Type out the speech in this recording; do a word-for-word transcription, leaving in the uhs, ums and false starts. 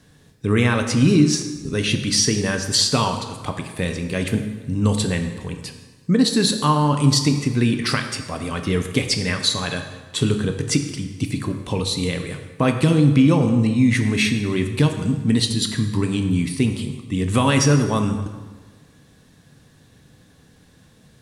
The reality is that they should be seen as the start of public affairs engagement, not an end point. Ministers are instinctively attracted by the idea of getting an outsider to look at a particularly difficult policy area. By going beyond the usual machinery of government, ministers can bring in new thinking. The advisor, the one